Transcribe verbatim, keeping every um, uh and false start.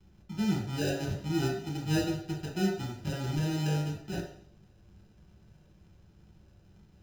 These that is used in various disabilities and many learning tests.